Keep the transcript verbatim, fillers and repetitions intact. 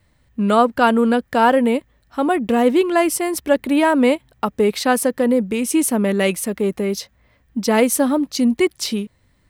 नव कानूनक कारणेँ हमर ड्राइविंग लाइसेंस प्रक्रियामे अपेक्षासँ कने बेसी समय लागि सकैत अछि जाहिसँ हम चिन्तित छी।